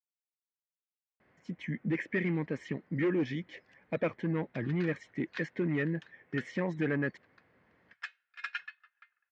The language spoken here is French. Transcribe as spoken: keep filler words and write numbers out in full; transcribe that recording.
Institut d'expérimentation biologique appartenant à l'Université estonienne des sciences de la nature.